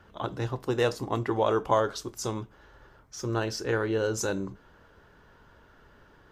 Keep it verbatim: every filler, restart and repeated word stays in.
Uh, they hopefully they have some underwater parks with some some nice areas, and